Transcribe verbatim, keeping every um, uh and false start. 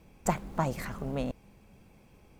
จัดไปค่ะคุณเมย์